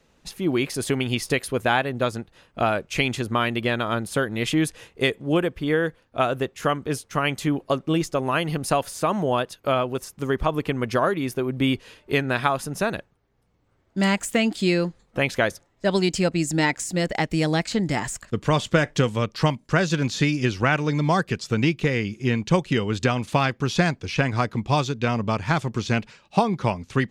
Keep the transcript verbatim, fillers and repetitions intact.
few weeks, assuming he sticks with that and doesn't uh, change his mind again on certain issues, it would appear uh, that Trump is trying to at least align himself somewhat uh, with the Republican majorities that would be in the House and Senate. Max, thank you. Thanks, guys. W T O P's Max Smith at the election desk. The prospect of a Trump presidency is rattling the markets. The Nikkei in Tokyo is down five percent. The Shanghai Composite down about half a percent. Hong Kong, three percent.